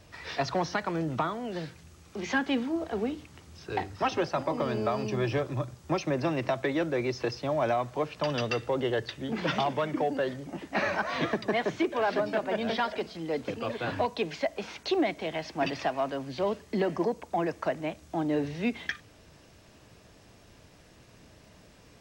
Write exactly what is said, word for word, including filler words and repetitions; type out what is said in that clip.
Est-ce qu'on se sent comme une bande? Vous sentez-vous? Oui. Moi, je me sens pas comme une bande. Je veux, je, moi, moi, je me dis, on est en période de récession, alors profitons d'un repas gratuit, en bonne compagnie. Merci pour la bonne compagnie. Une chance que tu l'as dit. OK. Vous, ce qui m'intéresse, moi, de savoir de vous autres, le groupe, on le connaît, on a vu...